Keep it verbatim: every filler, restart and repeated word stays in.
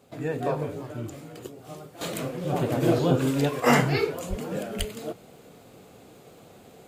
Iya, iya. Kita lihat.